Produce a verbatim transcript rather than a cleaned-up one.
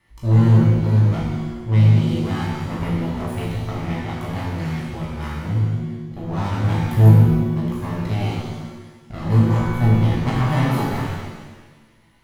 อืมอืมแบบไม่ดีมากมันเป็นวงกาแฟตอนนั้นแล้วก็ทำงานปวดหลังหรือว่าแบบพวกอุปกรณ์ที่เอ่อรุ่นก่อนพวกเนี้ยมันทำให้รู้สึกว่า